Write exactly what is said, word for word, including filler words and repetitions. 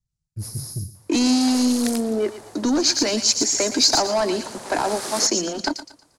E duas clientes que sempre estavam ali, compravam assim, muita